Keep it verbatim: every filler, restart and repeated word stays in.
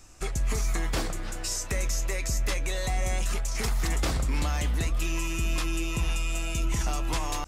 Stack, stack, stack it like that. My blicky up on